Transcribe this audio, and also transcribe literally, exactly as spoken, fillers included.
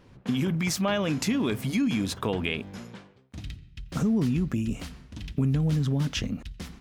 You'd be smiling too if you used Colgate. Who will you be when no one is watching?